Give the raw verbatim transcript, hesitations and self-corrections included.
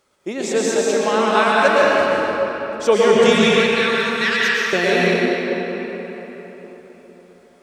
He just says that your mind out there. So you're dealing with that thing.